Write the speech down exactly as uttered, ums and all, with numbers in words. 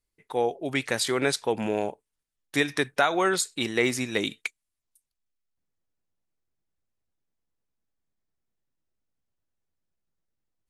con ubicaciones como Tilted Towers y Lazy Lake.